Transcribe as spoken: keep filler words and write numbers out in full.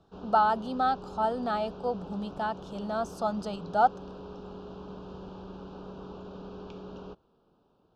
बागीमा खलनायकको भूमिका खेल्न सञ्जय दत्त